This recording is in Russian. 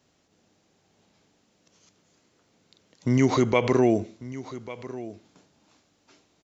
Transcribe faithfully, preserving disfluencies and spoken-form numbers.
нюхай бобру